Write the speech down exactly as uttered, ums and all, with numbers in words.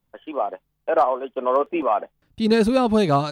ရှိပါတယ်အဲ့ဒါကိုလည်းကျွန်တော်တို့သိပါတယ်ပြည်내အစိုးရအဖွဲ့က